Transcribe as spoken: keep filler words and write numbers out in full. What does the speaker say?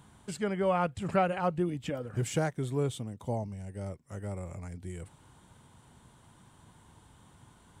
Just going to go out to try to outdo each other. If Shaq is listening, call me. I got I got a, an idea.